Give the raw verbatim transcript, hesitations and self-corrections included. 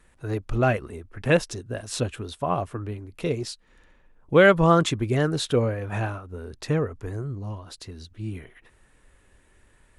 They politely protested that such was far from being the case, whereupon she began the story of how the Terrapin lost his beard.